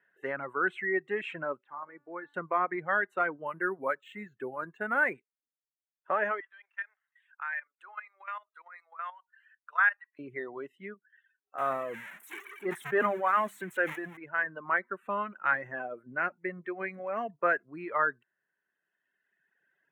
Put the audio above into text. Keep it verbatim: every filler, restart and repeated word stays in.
The anniversary edition of Tommy Boyce and Bobby Hearts. I wonder what she's doing tonight. Hi, how are you doing, Ken? I am doing well, doing well. Glad to be here with you. Um, it's been a while since I've been behind the microphone. I have not been doing well, but we are